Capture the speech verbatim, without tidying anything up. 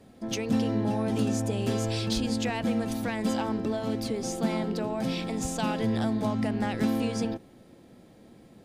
Drinking more these days. She's driving with friends on blow to a slam door and sodden unwelcome at refusing